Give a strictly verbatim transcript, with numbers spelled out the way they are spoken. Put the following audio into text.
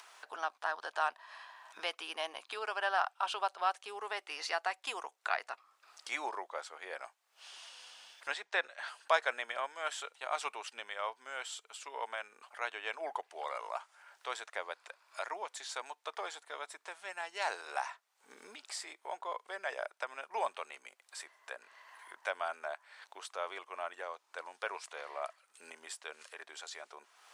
Kun taivutetaan vetinen, Kiuruvedellä asuvat ovat kiuruvetisiä tai kiurukkaita. Kiurukas on hieno. No sitten paikan nimi on myös ja asutusnimi on myös Suomen rajojen ulkopuolella. Toiset käyvät Ruotsissa, mutta toiset käyvät sitten Venäjällä. Miksi, onko Venäjä tämmöinen luontonimi sitten tämän Kustaa Vilkunan jaottelun perusteella nimistön erityisasiantuntija?